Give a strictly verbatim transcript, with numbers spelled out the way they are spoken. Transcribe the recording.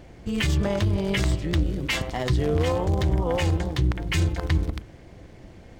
Each man's dream as your own.